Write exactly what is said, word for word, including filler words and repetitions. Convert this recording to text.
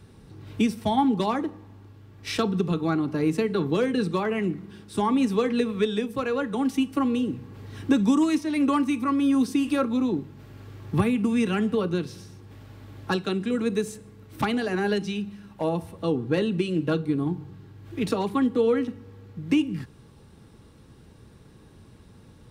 His form God, शब्द भगवान होता है. He said the word is God and Swami's word live, will live forever. Don't seek from me. The Guru is telling, don't seek from me, you seek your Guru. Why do we run to others? I'll conclude with this final analogy of a well being dug, you know. It's often told, dig.